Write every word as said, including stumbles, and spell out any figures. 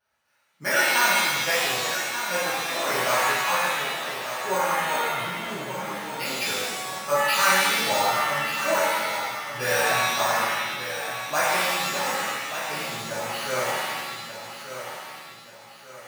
Mary Hines Baker has a story about this article for nature of Chinese law and court there in China, like in